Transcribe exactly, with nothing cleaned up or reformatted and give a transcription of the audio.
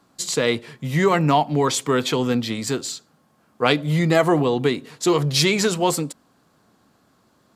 say, you are not more spiritual than Jesus, right? You never will be. So if Jesus wasn't